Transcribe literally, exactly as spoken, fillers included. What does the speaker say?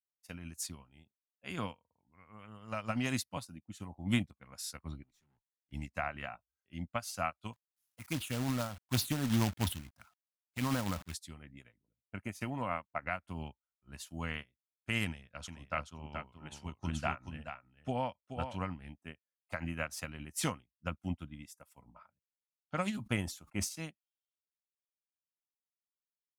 sia le elezioni, e io la, la mia risposta, di cui sono convinto che è la stessa cosa che dicevo in Italia in passato, è che c'è una questione di opportunità, che non è una questione di regole, perché se uno ha pagato le sue pene, ha scontato le sue condanne, condanne può, può naturalmente candidarsi alle elezioni dal punto di vista formale. Però io penso che se